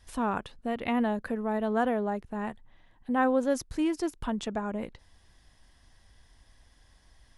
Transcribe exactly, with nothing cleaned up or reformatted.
thought that Anna could write a letter like that, and I was as pleased as Punch about it.